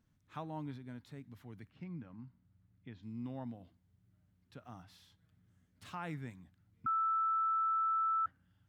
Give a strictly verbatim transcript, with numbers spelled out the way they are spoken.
How long is it going to take before the kingdom is normal to us? Tithing,